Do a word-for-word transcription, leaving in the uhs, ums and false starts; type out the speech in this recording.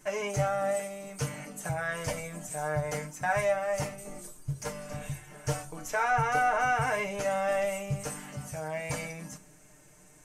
Time, time, time, time. Oh, time, time.